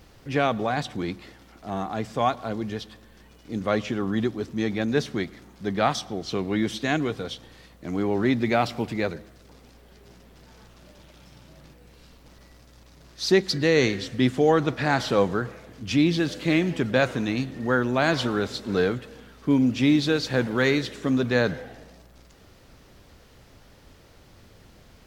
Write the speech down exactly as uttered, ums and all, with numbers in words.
job last week, uh, I thought I would just invite you to read it with me again this week, the gospel. So will you stand with us and we will read the gospel together. Six days before the Passover, Jesus came to Bethany where Lazarus lived, whom Jesus had raised from the dead.